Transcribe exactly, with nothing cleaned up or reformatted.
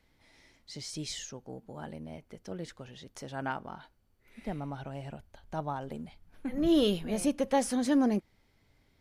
se cis-sukupuolinen, että, että olisiko se sitten se sana vaan. Mitä mä mahdon ehdottaa? Tavallinen. Niin, ja sitten tässä on semmoinen